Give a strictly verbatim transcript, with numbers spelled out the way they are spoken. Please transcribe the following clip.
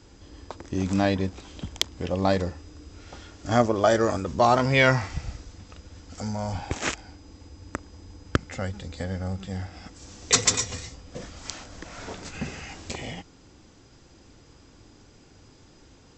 be ignited with a lighter. I have a lighter on the bottom here. I'm gonna try to get it out there. Okay.